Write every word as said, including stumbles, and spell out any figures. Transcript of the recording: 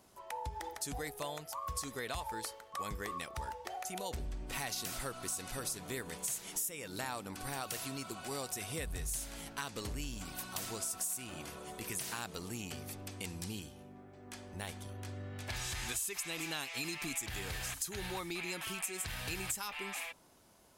Two great phones, two great offers, one great network. T-Mobile. Passion, purpose, and perseverance. Say it loud and proud like you need the world to hear this. I believe I will succeed because I believe in me. Nike. The six ninety-nine Any Pizza Deals. Two or more medium pizzas, any toppings.